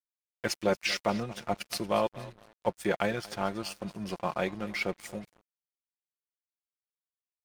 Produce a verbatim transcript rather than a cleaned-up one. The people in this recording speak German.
Es bleibt spannend abzuwarten, ob wir eines Tages von unserer eigenen Schöpfung